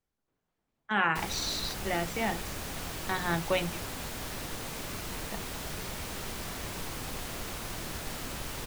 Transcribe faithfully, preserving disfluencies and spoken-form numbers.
Ah, gracias. Ajá, cuente.